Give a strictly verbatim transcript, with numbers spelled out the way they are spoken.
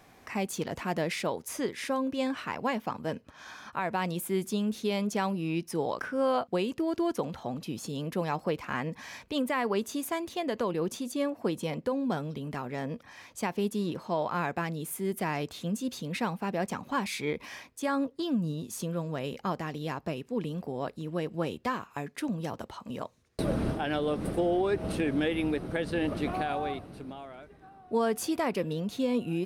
开启了他的首次双边海外访问。阿尔巴尼斯今天将与佐科维多多总统举行重要会谈，并在为期三天的逗留期间会见东盟领导人。下飞机以后，阿尔巴尼斯在停机坪上发表讲话时，将印尼形容为澳大利亚北部邻国一位伟大而重要的朋友。And I look forward to meeting with President Jokowi tomorrow. 我期待着明天与